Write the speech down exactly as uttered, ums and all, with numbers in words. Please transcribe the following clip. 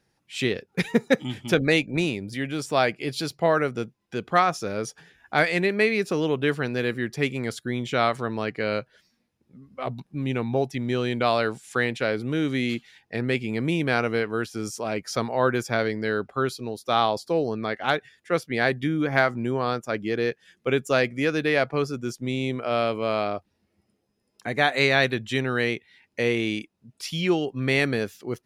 shit mm-hmm. to make memes. You're just like, it's just part of the, the process. Uh, and it maybe it's a little different that if you're taking a screenshot from like a, a you know multi-million dollar franchise movie and making a meme out of it versus like some artist having their personal style stolen. Like, I trust me, I do have nuance, I get it, but it's like the other day I posted this meme of uh I got A I to generate a teal mammoth with